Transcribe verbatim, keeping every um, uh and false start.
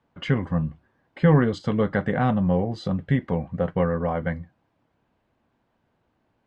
children, curious to look at the animals and people that were arriving.